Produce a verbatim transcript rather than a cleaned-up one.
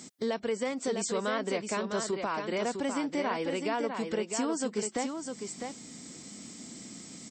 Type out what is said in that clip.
La presenza di sua madre accanto a suo padre rappresenterà il regalo più prezioso che Steph